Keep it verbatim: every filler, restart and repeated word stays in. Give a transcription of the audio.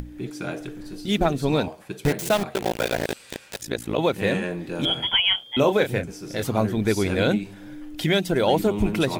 이 방송은 백삼 점 오 메가헤르츠 에스비에스 러브 에프엠, 러브 에프엠에서 방송되고 있는 김현철의 어설픈 클래식